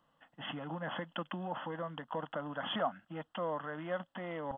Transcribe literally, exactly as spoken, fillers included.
si algún efecto tuvo, fueron de corta duración. Y esto revierte o